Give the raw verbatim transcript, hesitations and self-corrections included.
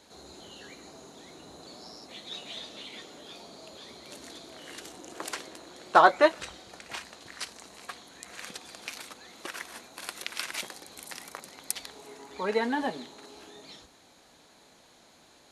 තාත්තේ කොහෙද යන්න හදන්නේ?